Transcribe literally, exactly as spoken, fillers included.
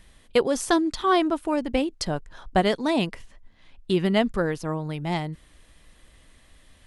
It was some time before the bait took, but at length, even emperors are only men.